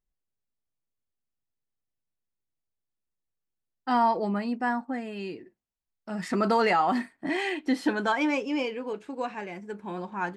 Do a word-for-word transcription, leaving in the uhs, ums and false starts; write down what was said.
呃，我们一般会，呃，什么都聊，就什么都，因为因为如果出国还联系的朋友的话，